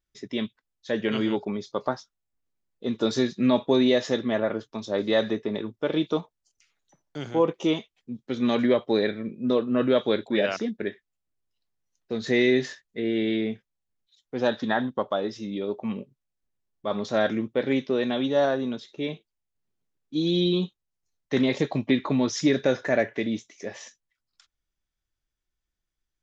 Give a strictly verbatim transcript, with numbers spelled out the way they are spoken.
ese tiempo. O sea, yo no uh-huh. vivo con mis papás. Entonces no podía hacerme a la responsabilidad de tener un perrito uh-huh. porque pues no lo iba a poder, no, no lo iba a poder cuidar Cuidar. siempre. Entonces, eh, pues al final mi papá decidió como, vamos a darle un perrito de Navidad y no sé qué. Y tenía que cumplir como ciertas características.